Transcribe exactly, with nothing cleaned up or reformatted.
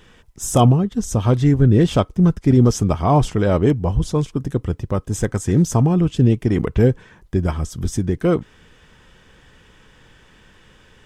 සමාජ සහජීවනය ශක්තිමත් කිරීම සඳහා ඕස්ට්‍රේලියාවේ බහුසංස්කෘතික ප්‍රතිපත්ති සැකසීම් සමාලෝචනය කිරීමට දෙදහස් විසි දෙක